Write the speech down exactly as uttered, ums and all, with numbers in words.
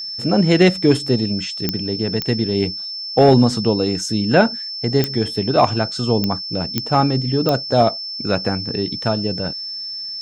hedef gösterilmişti bir L G B T bireyi olması dolayısıyla hedef gösteriliyordu. Ahlaksız olmakla itham ediliyordu. Hatta zaten e, İtalya'da